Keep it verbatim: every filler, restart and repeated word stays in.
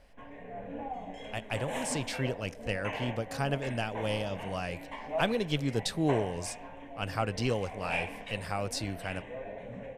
I, I don't want to say treat it like therapy, but kind of in that way of like, I'm going to give you the tools on how to deal with life and how to kind of